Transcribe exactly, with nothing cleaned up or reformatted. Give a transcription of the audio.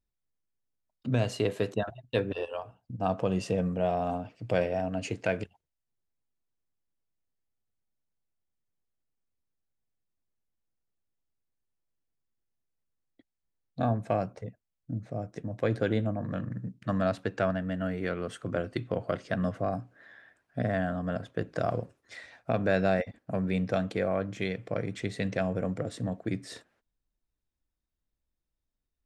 Beh, sì, effettivamente è vero. Napoli sembra che poi è una città che... No, infatti, infatti, ma poi Torino non me, non me l'aspettavo nemmeno io, l'ho scoperto tipo qualche anno fa e non me l'aspettavo. Vabbè, dai, ho vinto anche oggi, poi ci sentiamo per un prossimo quiz.